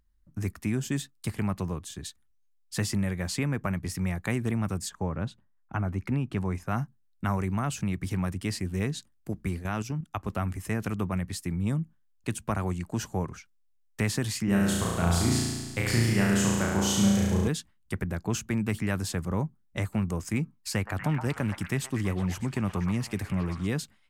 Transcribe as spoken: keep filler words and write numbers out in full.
δικτύωσης και χρηματοδότησης. Σε συνεργασία με πανεπιστημιακά ιδρύματα της χώρας, αναδεικνύει και βοηθά να οριμάσουν οι επιχειρηματικές ιδέες που πηγάζουν από τα αμφιθέατρα των πανεπιστημίων και τους παραγωγικούς χώρους. τέσσερις χιλιάδες προτάσεις, έξι χιλιάδες οκτακόσιοι συμμετέχοντες και πεντακόσιες πενήντα χιλιάδες ευρώ έχουν δοθεί σε εκατόν δέκα νικητές του διαγωνισμού καινοτομίας και τεχνολογίας